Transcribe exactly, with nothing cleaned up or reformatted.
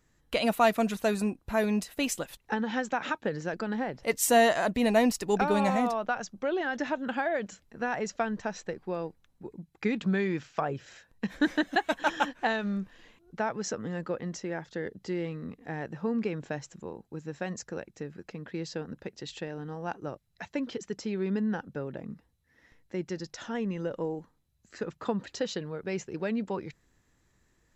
getting a five hundred thousand pounds facelift. And has that happened? Has that gone ahead? It's uh, been announced it will be oh, going ahead. Oh, that's brilliant. I hadn't heard. That is fantastic. Well, good move, Fife. um, that was something I got into after doing uh, the Home Game Festival with the Fence Collective, with King Creosote and the Pictures Trail and all that lot. I think it's the tea room in that building. They did a tiny little sort of competition where basically when you bought your